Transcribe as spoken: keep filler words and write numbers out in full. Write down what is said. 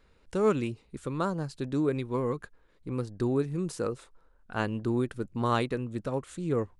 Thirdly, if a man has to do any work, he must do it himself, and do it with might and without fear.